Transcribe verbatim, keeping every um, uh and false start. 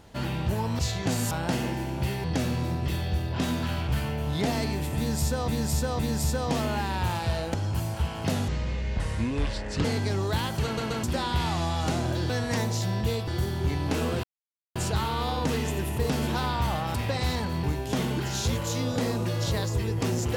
Once you find, yeah, you feel so, feel so, feel so alive. Let's take it right from the start, and then she make you know it's always the fifth heart band. We keep it, shoot you in the chest with the